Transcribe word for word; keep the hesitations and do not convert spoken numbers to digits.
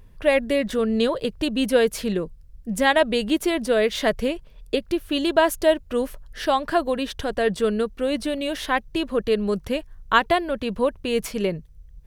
ডেমোক্র্যাটদের জন্যেও একটি বিজয় ছিল, যাঁরা বেগিচের জয়ের সাথে একটি ফিলিবাস্টার প্রুফ সংখ্যাগরিষ্ঠতার জন্য প্রয়োজনীয় ষাটটি ভোটের মধ্যে আটান্নটি ভোট পেয়েছিলেন।